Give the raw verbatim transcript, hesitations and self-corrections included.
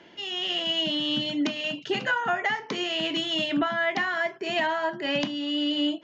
देखे गौड़ा तेरी बारात आ गई।